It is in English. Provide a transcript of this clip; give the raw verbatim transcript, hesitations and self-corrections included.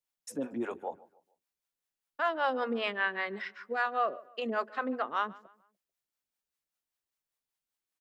Isn't that beautiful? Oh man. Well, you know, coming off